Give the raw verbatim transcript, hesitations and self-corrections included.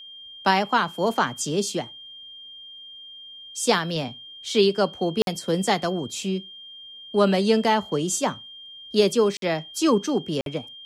白话佛法节选。下面是一个普遍存在的误区，我们应该回向，也就是救助别人，